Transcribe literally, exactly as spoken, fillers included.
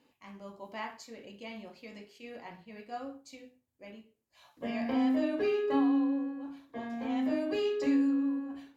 And we'll go back to it again. You'll hear the cue, and here we go. Two, ready. Wherever we go, whatever we do,